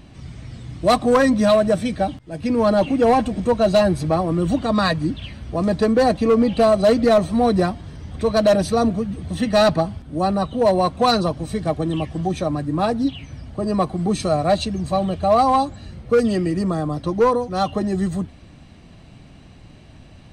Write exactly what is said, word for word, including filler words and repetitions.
Wako wengi hawajafika, lakini wanakuja watu kutoka Zanzibar, wamevuka maji, wametembea kilomita zaidi ya elfu moja kutoka Dar es Salaam kufika hapa, wanakuwa wa kwanza kufika kwenye makumbusho ya Majimaji, kwenye makumbusho ya Rashid Mfaume Kawawa, kwenye milima ya Matogoro na kwenye vivutio